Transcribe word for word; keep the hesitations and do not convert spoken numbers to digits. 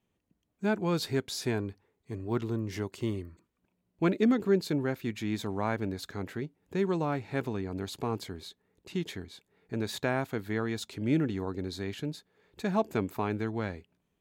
That was Hip Sin in Woodland Joachim. When immigrants and refugees arrive in this country, they rely heavily on their sponsors, teachers, and the staff of various community organizations to help them find their way.